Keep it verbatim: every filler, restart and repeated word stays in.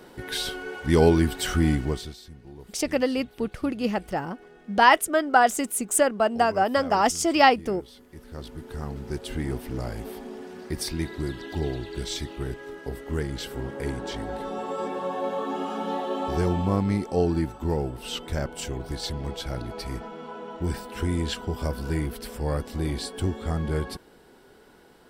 The olive tree was a symbol of ಶಿಕ್ಷಕರಲ್ಲಿ ಪುಟ್ಟ ಹುಡುಗಿ ಹತ್ರ ಬ್ಯಾಟ್ಸ್ಮನ್ ಬಾರ್ಸಿದ ಸಿಕ್ಸರ್ ಬಂದಾಗ ನಂಗೆ ಆಶ್ಚರ್ಯ ಆಯ್ತು. It has become the tree of life. Its liquid gold, the secret of graceful aging. The umami olive groves capture this immortality, with trees who have lived for at least two hundred